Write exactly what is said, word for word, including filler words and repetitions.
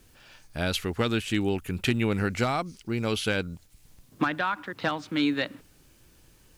As for whether she will continue in her job, Reno said, "My doctor tells me that